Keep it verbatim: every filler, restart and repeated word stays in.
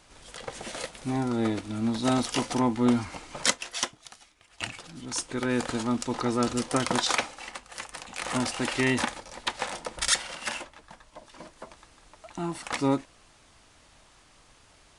Не видно. Ну зараз спробую розкрити, вам показати також ось такий авто.